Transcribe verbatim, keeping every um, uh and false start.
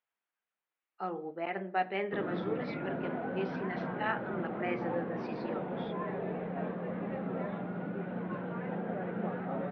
El govern va prendre mesures perquè poguessin estar en la presa de decisions.